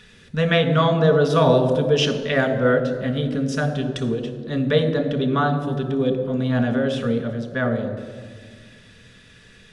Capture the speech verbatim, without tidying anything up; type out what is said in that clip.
They made known their resolve to Bishop Eadbert, and he consented to it, and bade them to be mindful to do it on the anniversary of his burial.